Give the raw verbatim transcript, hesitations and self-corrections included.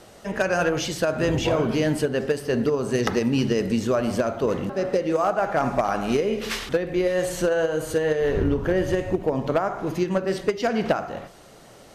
în care am reușit să avem și audiență de peste douăzeci de mii de vizualizatori. Pe perioada campaniei trebuie să se lucreze cu contract cu firmă de specialitate.